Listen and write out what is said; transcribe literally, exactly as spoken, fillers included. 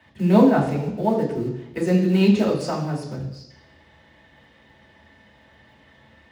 To know nothing or little is in the nature of some husbands.